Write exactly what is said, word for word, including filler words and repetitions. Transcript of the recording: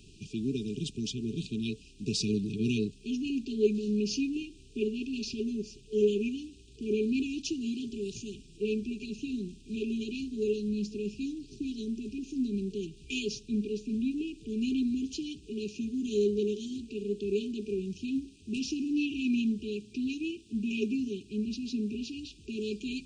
la figura del responsable regional de salud laboral. Es del todo inadmisible perder la salud o la vida por el mero hecho de ir a trabajar. La implicación y el liderazgo de la Administración juega un papel fundamental. Es imprescindible poner en marcha la figura del delegado territorial de prevención. Va a ser una herramienta clave de ayuda en esas empresas para que